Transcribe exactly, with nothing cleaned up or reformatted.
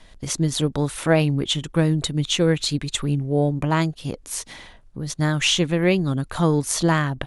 This miserable frame, which had grown to maturity between warm blankets, was now shivering on a cold slab,